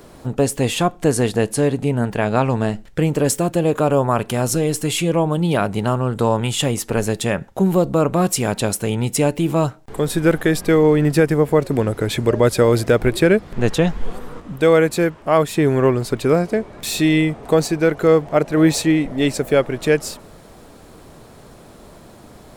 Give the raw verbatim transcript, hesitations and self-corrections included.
în peste șaptezeci de țări din întreaga lume. Printre statele care o marchează este și România din anul două mii șaisprezece. Cum văd bărbații această inițiativă? Consider că este o inițiativă foarte bună, că și bărbații au auzit de apreciere. De ce? Deoarece au și ei un rol în societate și consider că ar trebui și ei să fie apreciați